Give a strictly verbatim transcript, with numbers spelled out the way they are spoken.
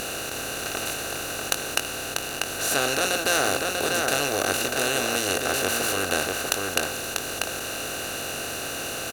Sanda da wɔde kan wɔ ate dan mu no yɛ afɛ foforɔ da.